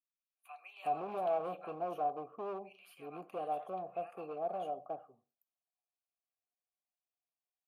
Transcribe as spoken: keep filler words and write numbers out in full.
Familia babestu nahi baduzu, milizia batean sartu beharra daukazu.